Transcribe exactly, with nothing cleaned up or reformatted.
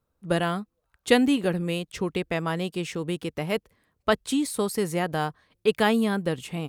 براں چندی گڑھ میں چھوٹے پیمانے کے شعبے کے تحت پنچیس سو سے زیادہ اکائیاں درج ہیں۔